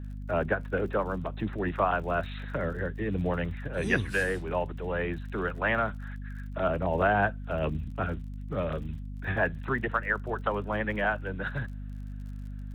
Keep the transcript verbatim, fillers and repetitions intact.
Uh, got to the hotel room about two forty-five last or in the morning uh, yesterday with all the delays through Atlanta uh, and all that. Um, I um, had three different airports I was landing at, and